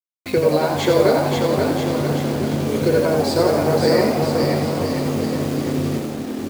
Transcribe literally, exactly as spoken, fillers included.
Pure lat shoulder, shoulder, shoulder, shoulder. Good amount of side,